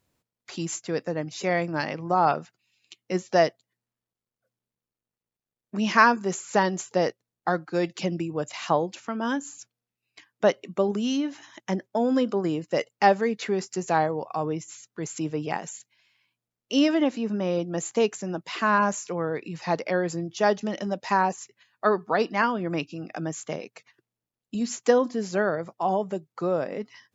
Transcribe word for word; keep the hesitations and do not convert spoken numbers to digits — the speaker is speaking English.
piece to it that I'm sharing that I love is that we have this sense that our good can be withheld from us, but believe and only believe that every truest desire will always receive a yes. Even if you've made mistakes in the past or you've had errors in judgment in the past, or right now you're making a mistake, you still deserve all the good